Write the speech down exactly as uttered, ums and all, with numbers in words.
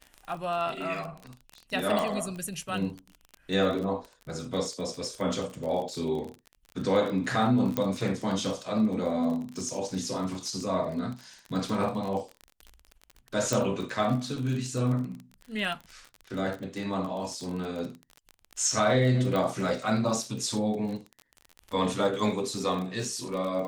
Aber ja, ähm, ja, finde ich irgendwie so ein bisschen spannend. Ja, genau. Also was, was, was Freundschaft überhaupt so bedeuten kann und wann fängt Freundschaft an oder das ist auch nicht so einfach zu sagen. Ne? Manchmal hat man auch bessere Bekannte, würde ich sagen. Ja. Vielleicht mit denen man auch so eine Zeit oder vielleicht anders bezogen, wenn man vielleicht irgendwo zusammen ist oder